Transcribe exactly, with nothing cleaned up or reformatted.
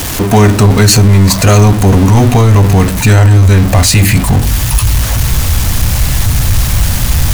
El aeropuerto es administrado por Grupo Aeroportuario del Pacífico.